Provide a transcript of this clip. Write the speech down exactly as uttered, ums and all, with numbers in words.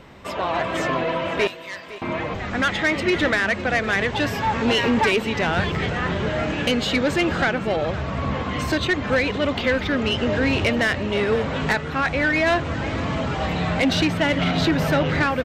spots being here. I'm not trying to be dramatic, but I might have just meeting Daisy Duck, and she was incredible. Such a great little character meet and greet in that new Epcot area, and she said she was so proud of